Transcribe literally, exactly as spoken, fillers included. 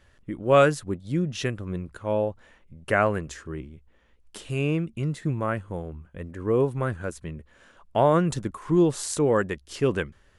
It was what you gentlemen call gallantry, came into my home and drove my husband on to the cruel sword that killed him.